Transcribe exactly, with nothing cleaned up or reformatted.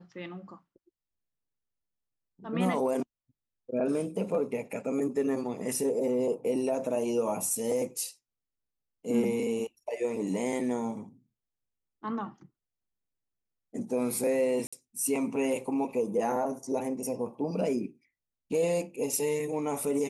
estudié nunca. También No, bueno, realmente porque acá también tenemos ese, eh, él le ha traído a Sech, mm, eh, a John Lennon. anda. Entonces, siempre es como que ya la gente se acostumbra y que esa es una feria